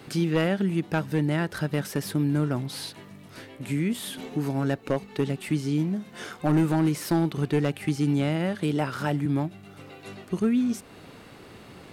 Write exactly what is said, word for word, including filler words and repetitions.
Divers lui parvenaient à travers sa somnolence. Gus, ouvrant la porte de la cuisine, enlevant les cendres de la cuisinière et la rallumant. Bruit